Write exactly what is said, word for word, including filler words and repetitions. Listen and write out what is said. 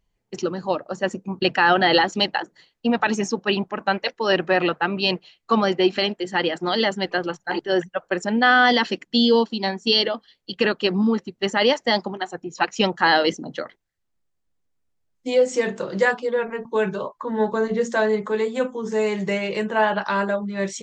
es lo mejor, o sea, se cumple cada una de las metas. Y me parece súper importante poder verlo también como desde diferentes áreas, ¿no? Las metas las planteo desde lo personal, afectivo, financiero, y creo que múltiples áreas te dan como una satisfacción cada vez mayor. Sí, es cierto, ya que lo recuerdo, como cuando yo estaba en el colegio puse el de entrar a la universidad